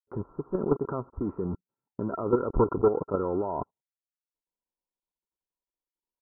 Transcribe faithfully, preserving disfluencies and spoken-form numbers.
consistent with the Constitution and other applicable federal law.